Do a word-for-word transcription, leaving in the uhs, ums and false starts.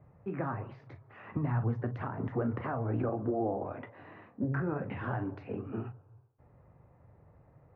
Geist, now is the time to empower your ward. Good hunting.